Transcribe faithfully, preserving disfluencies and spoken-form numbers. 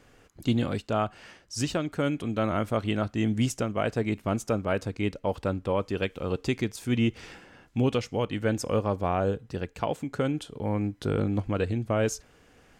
den ihr euch da sichern könnt und dann einfach, je nachdem, wie es dann weitergeht, wann es dann weitergeht, auch dann dort direkt eure Tickets für die Motorsport-Events eurer Wahl direkt kaufen könnt. Und äh, nochmal der Hinweis,